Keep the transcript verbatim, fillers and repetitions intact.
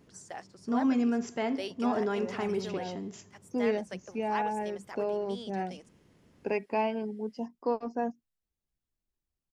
No minimum spend, no annoying time restrictions. Curiosidad, todo, o sea, recaen en muchas cosas.